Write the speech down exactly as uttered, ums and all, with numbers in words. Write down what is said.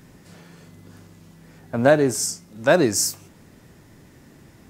And that is, that is